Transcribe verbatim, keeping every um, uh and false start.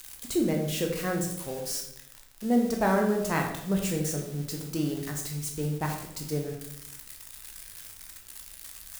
The two men shook hands, of course, and then De Baron went out, muttering something to the Dean as to his being back to dinner.